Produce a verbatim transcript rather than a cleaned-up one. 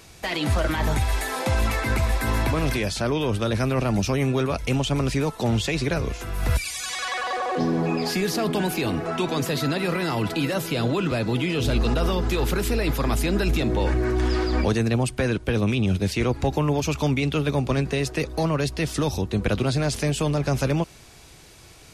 Estar informado. Buenos días, saludos de Alejandro Ramos. Hoy en Huelva hemos amanecido con seis grados. Sirsa Automoción, tu concesionario Renault y Dacia en Huelva y Bollullos del Condado, te ofrece la información del tiempo. Hoy tendremos predominios de cielo poco nubosos con vientos de componente este o noreste flojo. Temperaturas en ascenso donde alcanzaremos